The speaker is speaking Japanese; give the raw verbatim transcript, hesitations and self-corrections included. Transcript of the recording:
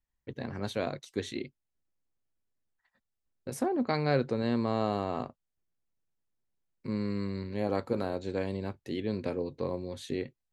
みたいな話は聞くし、そういうの考えるとね、まあ、うーん、いや、楽な時代になっているんだろうとは思うし、